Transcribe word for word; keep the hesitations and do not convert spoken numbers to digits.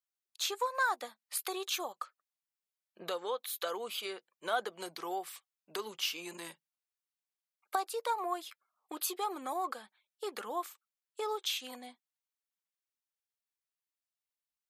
Чего надо, старичок? Да вот, старухе, надобно дров, да лучины. Поди домой, у тебя много и дров, и лучины.